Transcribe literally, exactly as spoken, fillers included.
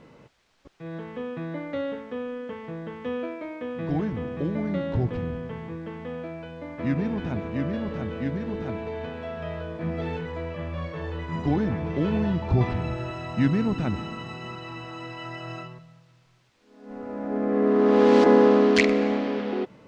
ご縁応援貢献、夢の種、夢の種、夢の種。ご縁応援貢献、夢の種。